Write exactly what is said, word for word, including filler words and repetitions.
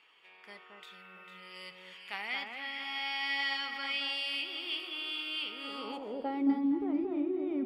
கணங்கள்